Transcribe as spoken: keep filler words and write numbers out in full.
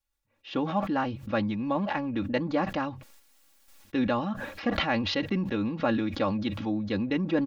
số hotline và những món ăn được đánh giá cao. Từ đó, khách hàng sẽ tin tưởng và lựa chọn dịch vụ dẫn đến doanh